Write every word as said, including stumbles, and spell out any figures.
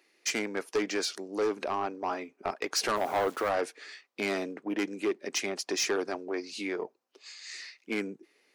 shame if they just lived on my uh, external hard drive and we didn't get a chance to share them with you. And